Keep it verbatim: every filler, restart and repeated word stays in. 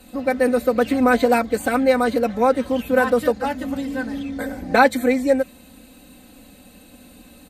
करते हैं दोस्तों। बछड़ी माशाल्लाह आपके सामने है, माशाल्लाह बहुत ही खूबसूरत दोस्तों, डच फ्रीजियन